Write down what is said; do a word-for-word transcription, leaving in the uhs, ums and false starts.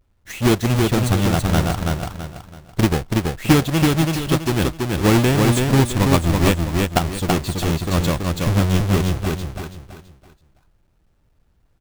휘어지는 현상이 나타나나. 그리고 그리고 휘어지는 면이 축적되면 원래 숲으로 들어가기 위해 땅속에 지층이 끊어져 형상이 휘어진다.